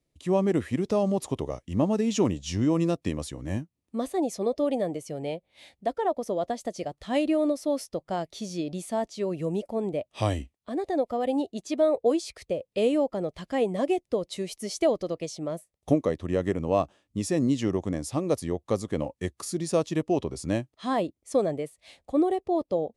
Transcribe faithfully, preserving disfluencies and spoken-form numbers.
極めるフィルターを持つことが今まで以上に重要になっていますよね。まさにその通りなんですよね。だからこそ私たちが大量のソースとか記事、リサーチを読み込んで、はい、あなたの代わりに一番美味しくて栄養価の高いナゲットを抽出してお届けします。今回取り上げるのはにせんにじゅうろくねんさんがつよっか付の X リサーチレポートですね。はい、そうなんです。このレポート、